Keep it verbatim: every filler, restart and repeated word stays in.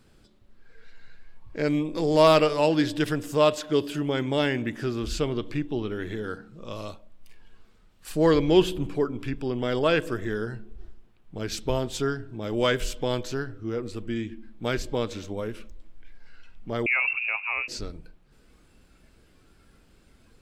And a lot of, all these different thoughts go through my mind because of some of the people that are here. Uh, four of the most important people in my life are here. My sponsor, my wife's sponsor, who happens to be my sponsor's wife, my son.